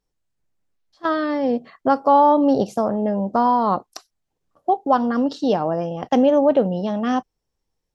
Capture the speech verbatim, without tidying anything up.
ใช่แล้วก็มีอีกโซนหนึ่งก็พวกวังน้ำเขียวอะไรเงี้ยแต่ไม่รู้ว่าเดี๋ยวนี้ยังน่า